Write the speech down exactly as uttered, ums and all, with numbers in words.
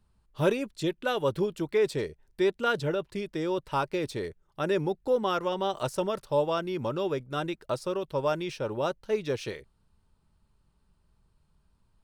હરીફ જેટલા વધુ ચૂકે છે, તેટલા ઝડપથી તેઓ થાકે છે અને મુક્કો મારવામાં અસમર્થ હોવાની મનોવૈજ્ઞાનિક અસરો થવાની શરૂઆત થઈ જશે.